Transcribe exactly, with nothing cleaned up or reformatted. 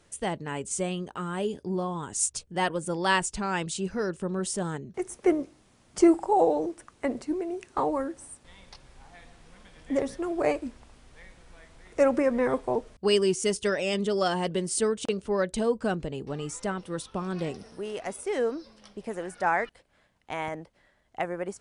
that night saying, "I lost." That was the last time she heard from her son. It's been too cold and too many hours. There's no way. It'll be a miracle. Whaley's sister Angela had been searching for a tow company when he stopped responding. We assume, because it was dark and everybody's